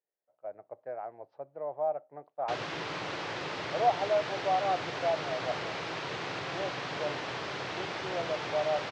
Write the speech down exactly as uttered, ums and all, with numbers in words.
نقطتين على المتصدر وفارق نقطة على نروح على المباراة الثانية. ولا مباراة